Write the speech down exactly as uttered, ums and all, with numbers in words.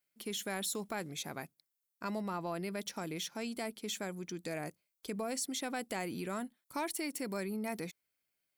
کشور صحبت می شود. اما موانع و چالش هایی در کشور وجود دارد که باعث می شود در ایران کارت اعتباری نداشته